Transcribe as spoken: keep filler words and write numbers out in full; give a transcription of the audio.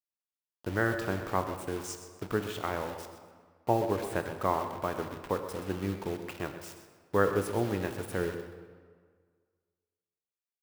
The Maritime Provinces, the British Isles, all were set agog by the reports of the new gold camps, where it was only necessary